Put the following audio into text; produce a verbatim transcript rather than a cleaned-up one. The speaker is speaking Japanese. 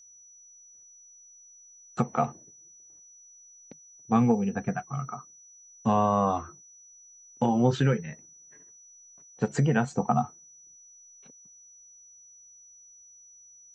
そっか。番号見るだけだからか。ああ、面白いね。じゃあ次ラストかな。